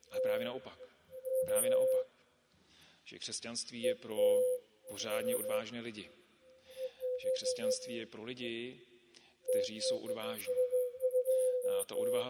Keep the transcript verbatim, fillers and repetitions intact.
Ale právě naopak. Právě naopak. Že křesťanství je pro pořádně odvážné lidi. Že křesťanství je pro lidi, kteří jsou odvážní. A ta odvaha